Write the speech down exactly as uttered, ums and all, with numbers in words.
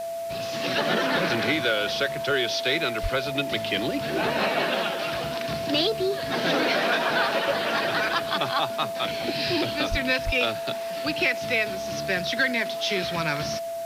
Wasn't he the Secretary of State under President McKinley? Maybe. Mister Nitzke, uh, we can't stand the suspense. You're going to have to choose one of us.